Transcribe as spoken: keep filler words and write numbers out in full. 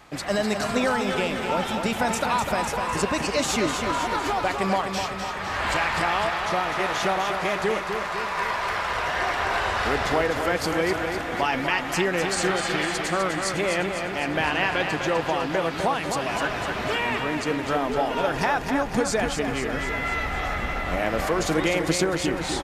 And then the clearing game, going from defense to offense, is a big issue back in March. Zach Howell trying to get a shot off, can't do it. Good play defensively by Matt Tierney of Syracuse. Turns him and Matt Abbott to Joe Von Miller. Climbs the ladder and brings in the ground ball. Another half-field possession here. And the first of the game for Syracuse.